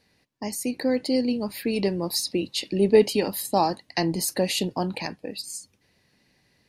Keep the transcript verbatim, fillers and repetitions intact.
I see curtailing of freedom of speech, liberty of thought and discussion on campus.